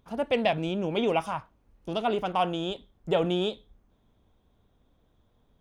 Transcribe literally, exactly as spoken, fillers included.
ถ้าจะเป็นแบบนี้หนูไม่อยู่แล้วค่ะหนูต้องการรีฟันตอนนี้เดี๋ยวนี้